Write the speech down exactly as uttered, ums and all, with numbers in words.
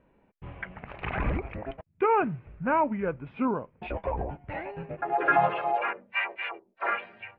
Done! Now we add the syrup.